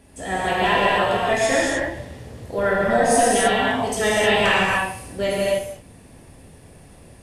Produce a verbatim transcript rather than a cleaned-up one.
uh, like that without the pressure, or more so now, the time that I have with